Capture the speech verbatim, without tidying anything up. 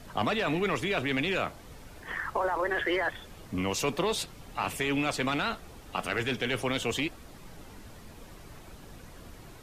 Amaya, muy buenos días, bienvenida. Hola, buenos días. Nosotros, hace una semana, a través del teléfono, eso sí,